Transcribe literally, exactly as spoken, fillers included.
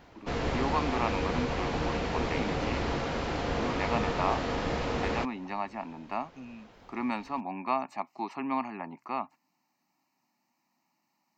비호감도라는 것은 결국은 뭔데 이미지, 내가 내다, 내 삶을 인정하지 않는다. 음. 그러면서 뭔가 자꾸 설명을 하려니까